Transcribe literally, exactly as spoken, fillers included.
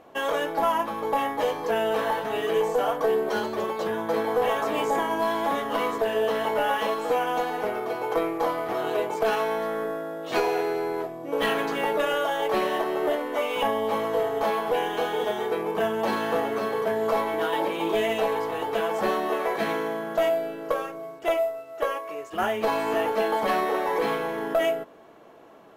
Life seconds.